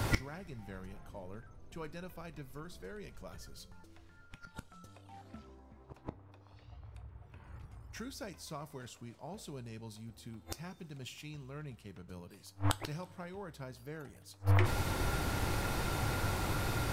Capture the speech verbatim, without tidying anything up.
Dragon variant caller to identify diverse variant classes. TrueSight Software Suite also enables you to tap into machine learning capabilities to help prioritize variants.